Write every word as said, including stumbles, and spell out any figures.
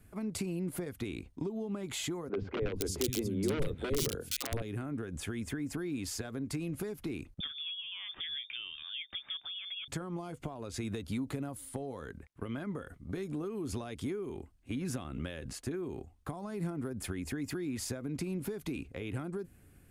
seventeen fifty. Lou will make sure the scales are tipped in your favor. Call eight hundred, three three three, seventeen fifty. Term life policy that you can afford. Remember, Big Lou's like you. He's on meds too. Call eight hundred, three three three, seventeen fifty. eight hundred